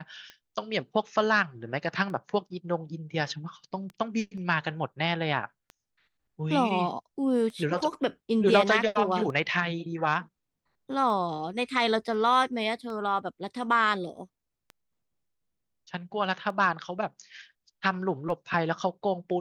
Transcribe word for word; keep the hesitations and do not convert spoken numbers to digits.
ต้องมีแบบพวกฝรั่งหรือแม้กระทั่งแบบพวกอินโดงอินเดียฉันว่าเขาต้องต้องบินมากันหมดแน่เลยอ่ะอุ้ยหรออุ้ยหรือเราจะพวกแบบอินหรือเดียเราจะยอมน่ากลัวอยู่ในไทยดีวะหรอในไทยเราจะรอดไหมอะเธอรอแบบรัฐบาลเหรอฉันกลัวรัฐบาลเขาแบบทำหลุมหลบภัยแล้วเขาโกงปู